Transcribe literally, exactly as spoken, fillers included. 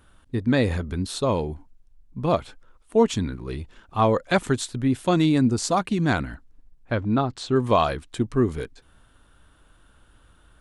It may have been so, but fortunately, our efforts to be funny in the Saki manner have not survived to prove it.